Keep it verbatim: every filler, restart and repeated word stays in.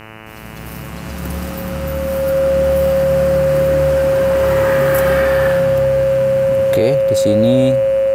Oke, di sini